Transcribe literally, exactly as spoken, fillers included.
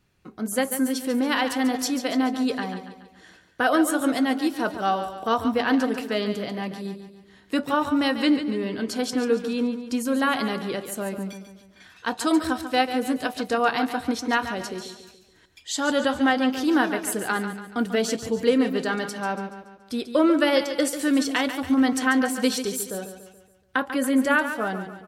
und setzen sich für mehr alternative Energie ein. Bei unserem Energieverbrauch brauchen wir andere Quellen der Energie. Wir brauchen mehr Windmühlen und Technologien, die Solarenergie erzeugen. Atomkraftwerke sind auf die Dauer einfach nicht nachhaltig. Schau dir doch mal den Klimawechsel an und welche Probleme wir damit haben. Die Umwelt ist für mich einfach momentan das Wichtigste. Abgesehen davon